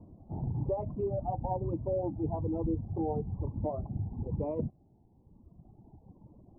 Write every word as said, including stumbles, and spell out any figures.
Back here, up all the way forward, we have another storage compartment, okay?